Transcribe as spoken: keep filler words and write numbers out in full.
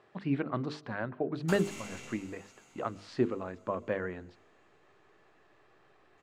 not even understand what was meant by a free list, the uncivilized barbarians.